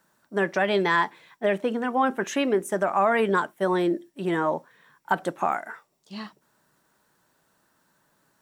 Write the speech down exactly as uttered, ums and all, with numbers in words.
They're dreading that. And they're thinking they're going for treatment, so they're already not feeling, you know, up to par. Yeah.